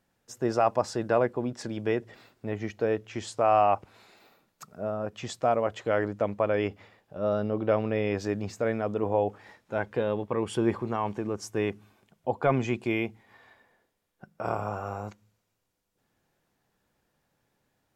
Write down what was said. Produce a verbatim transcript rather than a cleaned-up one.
ty zápasy daleko víc líbit, než když to je čistá, čistá rvačka, kdy tam padají knockdowny z jedné strany na druhou, tak opravdu si vychutnávám tyhle ty okamžiky.